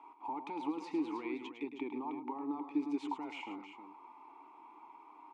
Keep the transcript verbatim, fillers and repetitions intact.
Hot as was his rage, it did not burn up his discretion.